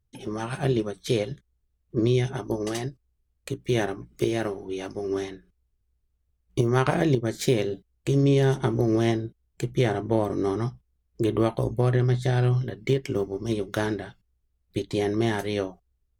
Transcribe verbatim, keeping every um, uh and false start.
imaka alip acel mia abongwen ki pyera wiye abongwen. Imaka alip acel ki mia abongwen ki pyera aboro nono gidwoko obode macalo ladit lobo me Uganda pi tyen me aryo.